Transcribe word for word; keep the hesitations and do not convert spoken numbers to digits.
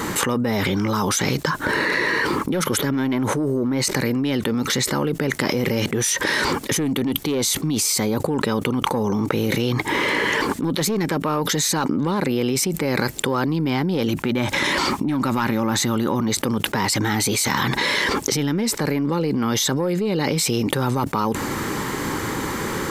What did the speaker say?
Flaubertin lauseita. Joskus tämmöinen huhu mestarin mieltymyksestä oli pelkkä erehdys, syntynyt ties missä ja kulkeutunut koulun piiriin. Mutta siinä tapauksessa varjeli siteerattua nimeä mielipide, jonka varjolla se oli onnistunut pääsemään sisään. Sillä mestarin valinnoissa voi vielä esiintyä vapautta.